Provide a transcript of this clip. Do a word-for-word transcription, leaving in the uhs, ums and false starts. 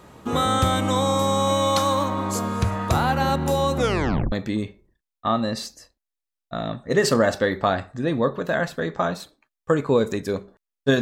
Might be honest. Um, it is a Raspberry Pi. Do they work with the Raspberry Pis? Pretty cool if they do.